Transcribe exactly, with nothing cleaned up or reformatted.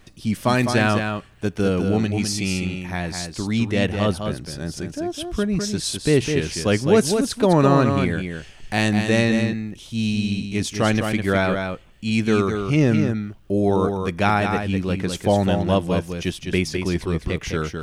He finds, he finds out, out that the, the woman he's seen has three dead husbands. husbands. And it's like, that's, that's pretty, pretty suspicious. suspicious. Like, like what's, what's, what's going, going on here? here? And, and then, then he is trying, is trying to figure, to figure out either, either him or, or the guy, guy that he, that he like, has like, fallen, fallen in love with, with just basically, basically through a picture. picture.